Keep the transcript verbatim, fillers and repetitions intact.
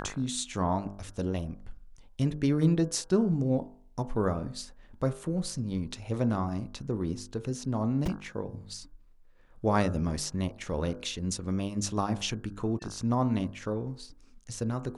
too strong of the lamp, and be rendered still more operose by forcing you to have an eye to the rest of his non-naturals. Why the most natural actions of a man's life should be called his non-naturals is another